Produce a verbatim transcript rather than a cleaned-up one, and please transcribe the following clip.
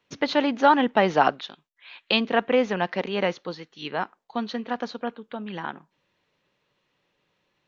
Specializzò nel paesaggio e intraprese una carriera espositiva concentrata soprattutto a Milano.